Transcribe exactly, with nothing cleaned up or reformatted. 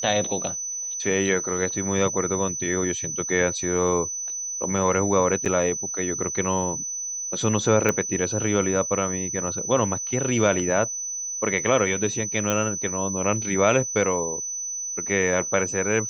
esa época. Sí, yo creo que estoy muy de acuerdo contigo. Yo siento que han sido los mejores jugadores de la época. Y yo creo que no, eso no se va a repetir, esa rivalidad para mí, que no sé. Bueno, más que rivalidad, porque claro, ellos decían que no eran, que no, no eran rivales, pero porque al parecer eh,